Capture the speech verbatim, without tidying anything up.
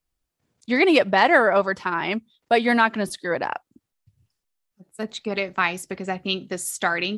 You're going to get better over time, but you're not going to screw it up. That's such good advice, because I think the starting